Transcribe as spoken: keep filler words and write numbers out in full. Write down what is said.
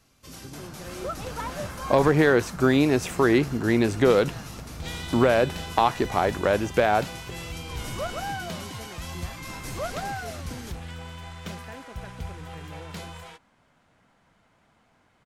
Over here is green is free, green is good. Red, occupied, red is bad.